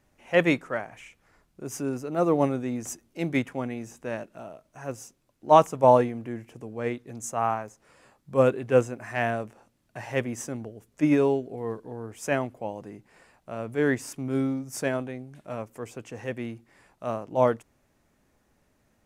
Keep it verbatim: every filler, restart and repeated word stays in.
Heavy Crash. This is another one of these M B twenties that uh, has lots of volume due to the weight and size, but it doesn't have a heavy cymbal feel or, or sound quality. Uh, very smooth sounding uh, for such a heavy, uh, large